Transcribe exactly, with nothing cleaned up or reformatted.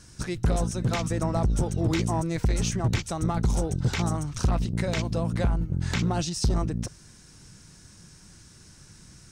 Records gravés dans la peau, oui en effet je suis un putain de macro, un trafiqueur d'organes, magicien des